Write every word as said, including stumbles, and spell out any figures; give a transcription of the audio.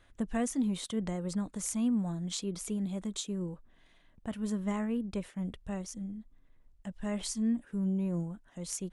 The person who stood there was not the same one she had seen hitherto, but was a very different person, a person who knew her secret.